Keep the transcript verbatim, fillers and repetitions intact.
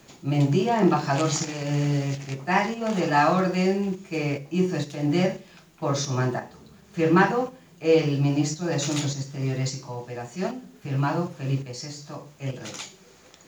Mendía, embajador secretario de la orden que hizo expender por su mandato. Firmado el ministro de Asuntos Exteriores y Cooperación, firmado Felipe sexto el Rey.